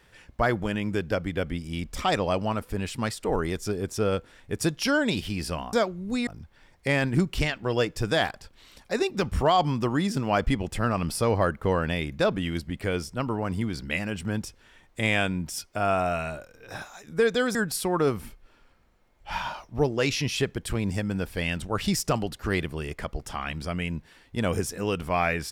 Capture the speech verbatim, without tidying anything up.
by winning the W W E title. I want to finish my story. It's a, it's a, it's a journey he's on. It's that weird, and who can't relate to that? I think the problem, the reason why people turn on him so hardcore in A E W is because, number one, he was management, and uh, there there's a sort of relationship between him and the fans where he stumbled creatively a couple times. I mean, you know, his ill-advised